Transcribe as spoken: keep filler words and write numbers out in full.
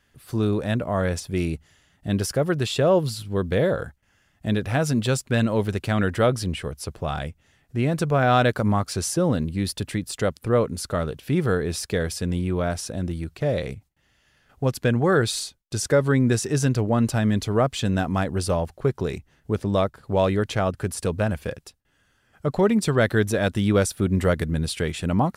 flu, and R S V, and discovered the shelves were bare. And it hasn't just been over-the-counter drugs in short supply. The antibiotic amoxicillin used to treat strep throat and scarlet fever is scarce in the U S and the U K. What's been worse, discovering this isn't a one-time interruption that might resolve quickly, with luck, while your child could still benefit. According to records at the U S Food and Drug Administration, amoxicillin